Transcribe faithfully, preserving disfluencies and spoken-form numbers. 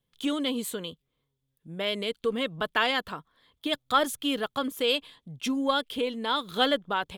کیوں نہیں سنی؟ میں نے تمہیں بتایا تھا کہ قرض کی رقم سے جوا کھیلنا غلط بات ہے۔